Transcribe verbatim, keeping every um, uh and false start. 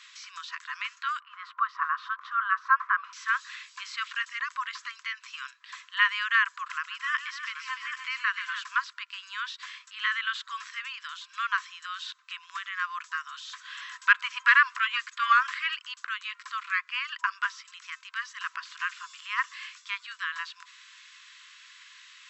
Sacramento y después a las ocho la Santa Misa que se ofrecerá por esta intención, la de orar por la vida, especialmente la de los más pequeños y la de los concebidos no nacidos que mueren abortados. Participarán Proyecto Ángel y Proyecto Raquel, ambas iniciativas de la Pastoral Familiar que ayuda a las mujeres.